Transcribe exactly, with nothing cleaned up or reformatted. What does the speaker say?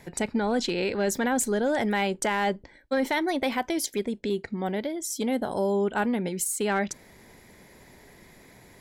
technology was when I was little and my dad, well, my family, they had those really big monitors, you know, the old, I don't know, maybe C R T